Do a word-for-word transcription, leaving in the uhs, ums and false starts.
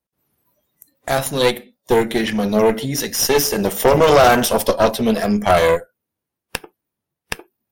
Ethnic Turkish minorities exist in the former lands of the Ottoman Empire.